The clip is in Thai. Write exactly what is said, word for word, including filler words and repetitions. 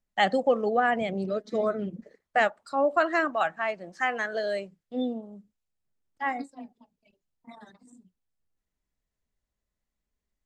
แต่ทุกคนรู้ว่าเนี่ยมีรถชนแบบเขาค่อนข้างปลอดภัยถึงขั้นนั้นเลย อืมใช่ใช่